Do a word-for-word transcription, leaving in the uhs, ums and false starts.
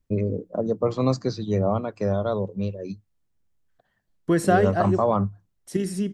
Eh, había personas que se llegaban a quedar a dormir ahí Pues y hay, hay, acampaban. sí, sí, sí,